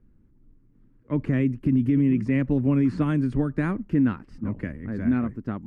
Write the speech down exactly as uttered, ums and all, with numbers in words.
Okay, can you give me an example of one of these signs that's worked out? Cannot. No, okay, exactly. Not off the top of